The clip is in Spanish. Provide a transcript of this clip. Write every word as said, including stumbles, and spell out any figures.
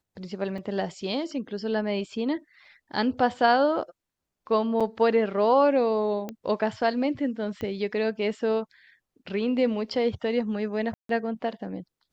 principalmente la ciencia, incluso la medicina, han pasado como por error o, o casualmente, entonces yo creo que eso rinde muchas historias muy buenas para contar también.